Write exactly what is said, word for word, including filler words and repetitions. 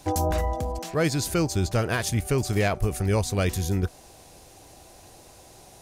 Razer's filters don't actually filter the output from the oscillators in the